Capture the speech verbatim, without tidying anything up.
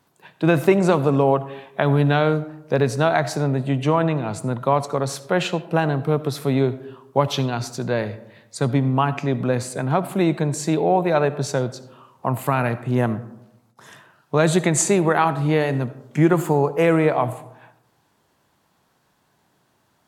to the things of the Lord, and we know that it's no accident that you're joining us and that God's got a special plan and purpose for you watching us today. So be mightily blessed, and hopefully you can see all the other episodes on Friday p m Well, as you can see, we're out here in the beautiful area of